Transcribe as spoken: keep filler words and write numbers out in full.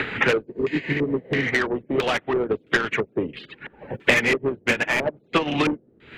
because every time we came here, we feel like we're at a spiritual feast. And it has been absolute